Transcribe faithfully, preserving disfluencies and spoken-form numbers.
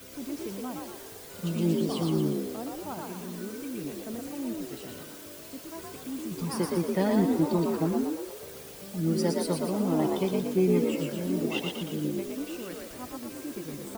Producing light. Dans cet état, nous contemplons, nous absorbons dans la qualité naturelle de chaque données.